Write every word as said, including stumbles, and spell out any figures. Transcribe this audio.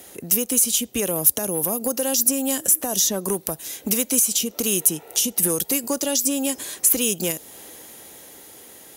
две тысячи первого-второго года рождения, старшая группа две тысячи третий-четвёртый год рождения, средняя